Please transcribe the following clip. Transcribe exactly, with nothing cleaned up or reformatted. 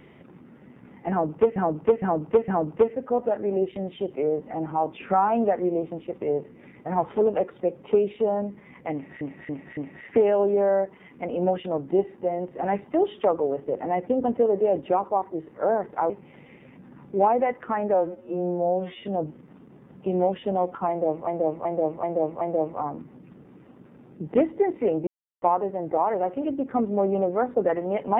and how diff how diff how diff how difficult that relationship is, and how trying that relationship is, and how full of expectation and failure and emotional distance. And I still struggle with it. And I think until the day I drop off this earth, I, why that kind of emotional, emotional kind of, kind of, kind of, kind of, kind of um, distancing between fathers and daughters. I think it becomes more universal that it might